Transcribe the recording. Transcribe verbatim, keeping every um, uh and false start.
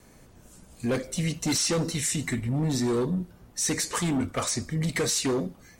L'activité scientifique du muséum s'exprime par ses publications